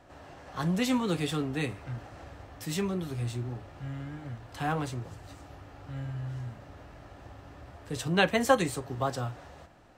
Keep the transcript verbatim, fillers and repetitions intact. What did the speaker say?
안 드신 분도 계셨는데 음. 드신 분들도 계시고 음. 다양하신 것 같아요. 음. 그래서 전날 팬사도 있었고 맞아